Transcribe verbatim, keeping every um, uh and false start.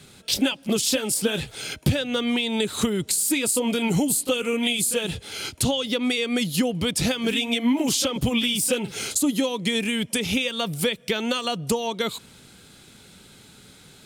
Knappt några känslor, penna min är sjuk, se som den hostar och nyser. Tar jag med mig jobbet hem, ringer morsan polisen. Så jag är ute hela veckan, alla dagar.